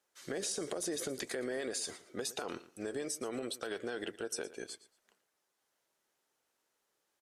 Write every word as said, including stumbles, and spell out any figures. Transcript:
Mēs esam pazīstami tikai mēnesi, bez tam neviens no mums tagad negrib precēties.